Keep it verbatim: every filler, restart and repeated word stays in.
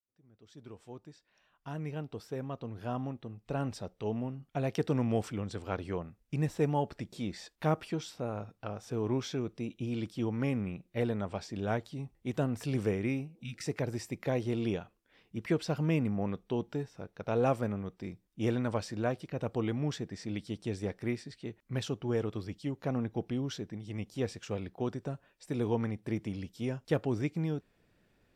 με τον σύντροφό της άνοιγαν το θέμα των γάμων των τρανς ατόμων αλλά και των ομόφυλων ζευγαριών. Είναι θέμα οπτικής. Κάποιος θα α, θεωρούσε ότι η ηλικιωμένη Έλενα Βασιλάκη ήταν θλιβερή ή ξεκαρδιστικά γελία. Οι πιο ψαγμένοι μόνο τότε θα καταλάβαιναν ότι η Έλενα Βασιλάκη καταπολεμούσε τις ηλικιακές διακρίσεις και μέσω του ερωτοδικείου κανονικοποιούσε την γυναικεία σεξουαλικότητα στη λεγόμενη τρίτη ηλικία και αποδείκνυε ότι